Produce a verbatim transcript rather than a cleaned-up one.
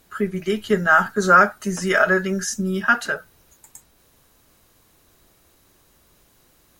Privilegien nachgesagt, die sie allerdings nie hatte.